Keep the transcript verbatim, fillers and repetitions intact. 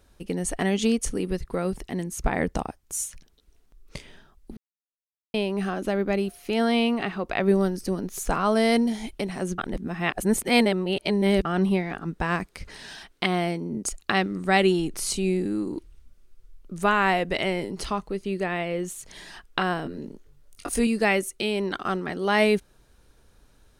taking this energy to leave with growth and inspired thoughts. How's everybody feeling? I hope everyone's doing solid. It has been meeting it on here. I'm back and I'm ready to vibe and talk with you guys, um, fill you guys in on my life.